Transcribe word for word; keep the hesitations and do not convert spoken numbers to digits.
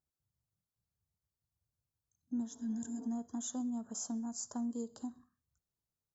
международные отношения в восемнадцатом веке